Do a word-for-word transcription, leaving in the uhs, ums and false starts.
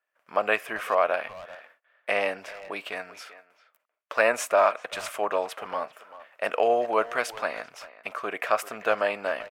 Monday through Friday, and weekends. Plans start at just four dollars per month, and all WordPress plans include a custom domain name.